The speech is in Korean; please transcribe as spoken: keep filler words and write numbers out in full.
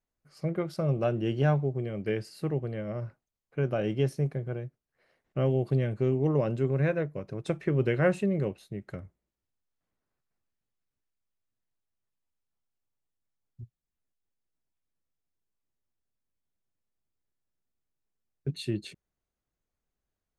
성격상 난 얘기하고 그냥 내 스스로 그냥 아, 그래 나 얘기했으니까 그래 라고 그냥 그걸로 만족을 해야 될 것 같아. 어차피 뭐 내가 할 수 있는 게 없으니까. 그치. 지-